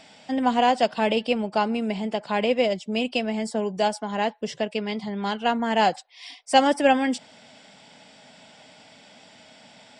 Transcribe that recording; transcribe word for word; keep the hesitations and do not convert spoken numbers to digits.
महाराज अखाड़े के मुकामी महंत अखाड़े व अजमेर के महंत स्वरूपदास महाराज, पुष्कर के महंत हनुमान राम महाराज, समस्त ब्राह्मण